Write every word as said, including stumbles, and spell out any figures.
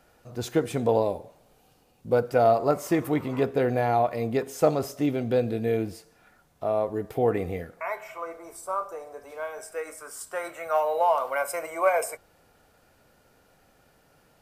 description below. But uh, let's see if we can get there now and get some of Stephen Benvenue's uh, reporting here. Actually be something that the United States is staging all along. When I say the U S